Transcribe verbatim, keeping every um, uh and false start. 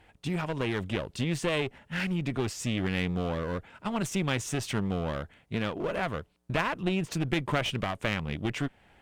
do you have a layer of guilt? Do you say, I need to go see Renee more, or I want to see my sister more, you know, whatever? That leads to the big question about family, which